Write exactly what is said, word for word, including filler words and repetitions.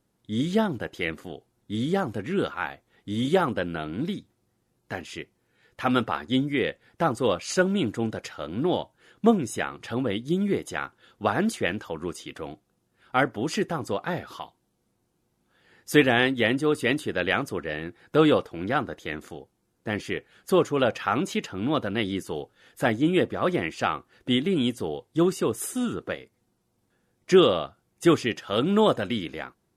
一样的天赋，一样的热爱，一样的能力，但是他们把音乐当作生命中的承诺，梦想成为音乐家，完全投入其中，而不是当作爱好。虽然研究选曲的两组人都有同样的天赋，但是做出了长期承诺的那一组，在音乐表演上比另一组优秀四倍。这就是承诺的力量。